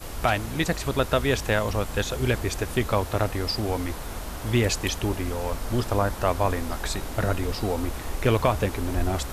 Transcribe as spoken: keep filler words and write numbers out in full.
päin. Lisäksi voit laittaa viestejä osoitteessa yle piste fi kautta Radio Suomi viestistudioon. Muista laittaa valinnaksi Radio Suomi kello kaksikymmentä asti.